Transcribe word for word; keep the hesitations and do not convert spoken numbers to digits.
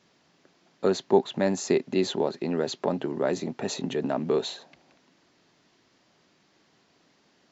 A spokesman said this was in response to rising passenger numbers.